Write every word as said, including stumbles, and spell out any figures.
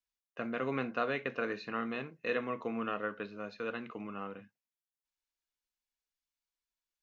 També argumentava que tradicionalment era molt comuna la representació de l'any com un arbre.